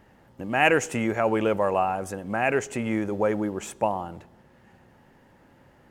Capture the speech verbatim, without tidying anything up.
It matters to you how we live our lives, and it matters to you the way we respond.